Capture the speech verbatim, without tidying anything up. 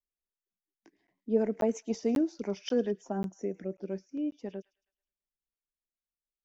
Європейський Союз розширить санкції проти Росії через